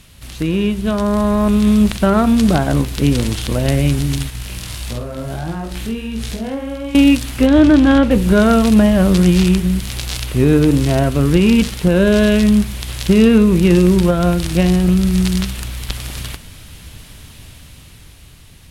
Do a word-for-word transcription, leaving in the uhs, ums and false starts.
She's on some battlefield slain, for she's taken another girl married, to never return to you again.